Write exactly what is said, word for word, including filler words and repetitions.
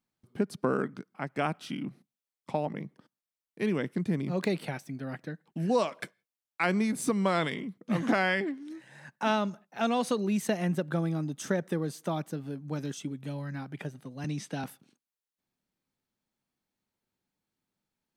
Pittsburgh, I got you. Call me. Anyway, continue. Okay, casting director. Look, I need some money, okay? um, and also, Lisa ends up going on the trip. There was thoughts of whether she would go or not because of the Lenny stuff.